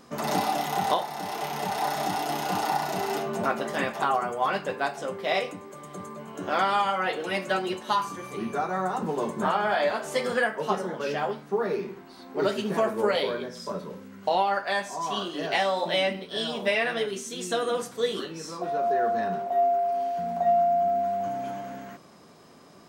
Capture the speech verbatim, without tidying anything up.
Oh. Not the kind of power I wanted, but that's okay. Alright, we landed on the apostrophe. We got our envelope now. Alright, let's take a look at our puzzle, okay, shall we? Phrase. We're What's looking for phrase. For R S T L N E. Vanna, may we see some of those, please? Bring those up there, Vanna.